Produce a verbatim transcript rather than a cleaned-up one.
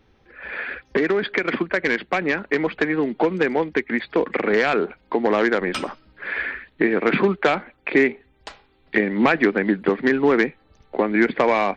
Pero es que resulta que en España hemos tenido un conde de Montecristo real, como la vida misma. Eh, resulta que en mayo de dos mil nueve, cuando yo estaba